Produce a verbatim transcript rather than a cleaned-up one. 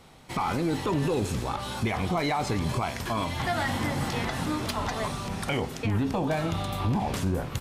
把那个冻豆腐啊，两块压成一块。嗯，这个是咸酥口味。哎呦，你的豆干很好吃哎。